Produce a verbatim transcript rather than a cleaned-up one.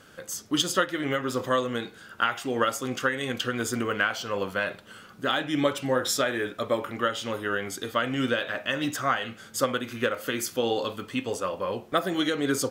We should start giving members of parliament actual wrestling training and turn this into a national event. I'd be much more excited about congressional hearings if I knew that at any time somebody could get a face full of the people's elbow. Nothing would get me to support